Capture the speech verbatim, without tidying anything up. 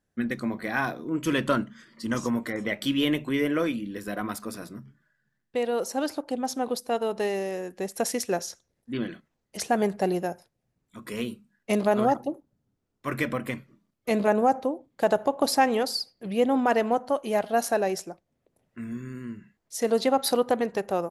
Mente como que, ah, un chuletón, sino como que de aquí viene, cuídenlo y les dará más cosas, ¿no? Pero ¿sabes lo que más me ha gustado de, de estas islas? Dímelo. Es la mentalidad. Ok. En Ahora, Vanuatu, ¿por qué? ¿Por qué? en Vanuatu, cada pocos años viene un maremoto y arrasa la isla. Mm, Se lo lleva absolutamente todo.